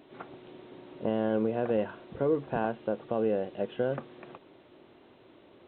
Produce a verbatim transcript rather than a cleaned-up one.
And we have a prober pass, that's probably an extra.